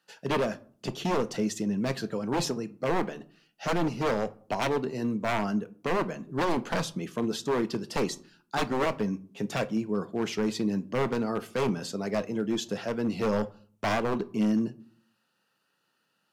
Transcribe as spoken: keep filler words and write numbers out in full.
I did a tequila tasting in Mexico, and recently bourbon, Heaven Hill Bottled in Bond bourbon, really impressed me from the story to the taste. I grew up in Kentucky where horse racing and bourbon are famous, and I got introduced to Heaven Hill Bottled in